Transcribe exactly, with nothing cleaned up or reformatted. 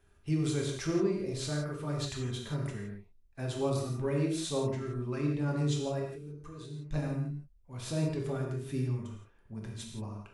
He was as truly a sacrifice to his country as was the brave soldier who laid down his life in the prison pen or sanctified the field with his blood.